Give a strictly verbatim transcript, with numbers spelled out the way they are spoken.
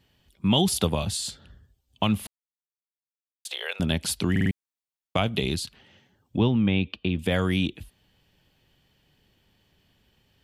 most of us on here in the next three, five days will make a very